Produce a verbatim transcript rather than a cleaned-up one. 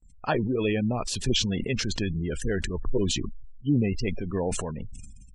I really am not sufficiently interested in the affair to oppose you. You may take the girl for me."